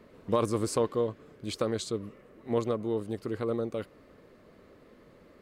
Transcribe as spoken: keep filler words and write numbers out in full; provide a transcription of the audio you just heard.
bardzo wysoko. Gdzieś tam jeszcze można było w niektórych elementach